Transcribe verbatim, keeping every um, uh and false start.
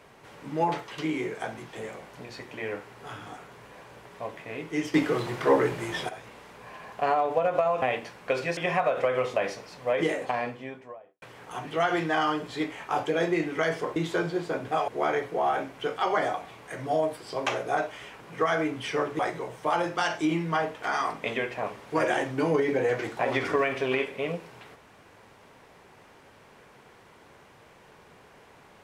more clear and detailed. You see clearer. Uh-huh. Okay. It's because the problem design. Uh, what about night? Because you, you have a driver's license, right? Yes. And you drive. I'm driving now, and see, after I didn't drive for distances, and now what if one, so, well, a month or something like that, driving short, I go far back in my town. In your town. Where I know even every corner. And you currently live in?